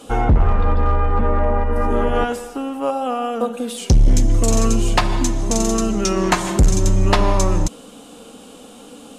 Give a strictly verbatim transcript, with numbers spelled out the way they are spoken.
Okay, street corner, street corner.